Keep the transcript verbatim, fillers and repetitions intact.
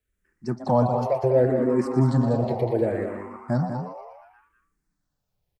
जब college school चले जाएगा तब तो मजा आएगा, है ना।